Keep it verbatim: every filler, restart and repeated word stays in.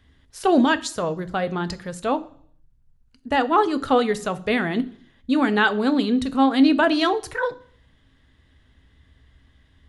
So much so, replied Monte Cristo, that while you call yourself baron, you are not willing to call anybody else count.